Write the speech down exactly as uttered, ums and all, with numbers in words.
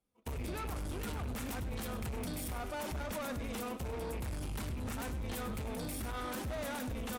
àníyàn kò bàbá sábọ̀ àníyàn kò àníyàn kò náà dé àníyàn